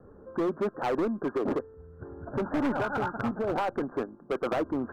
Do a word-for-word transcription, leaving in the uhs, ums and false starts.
Gauge tight end position. Consider jumping T J Hawkinson with the Vikings